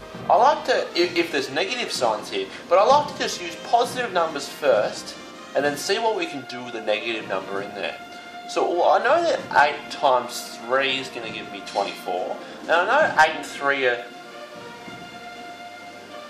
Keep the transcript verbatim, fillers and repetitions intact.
I like to, if, if there's negative signs here, but I like to just use positive numbers first and then see what we can do with the negative number in there. So well, I know that eight times three is going to give me twenty-four. Now I know eight and three are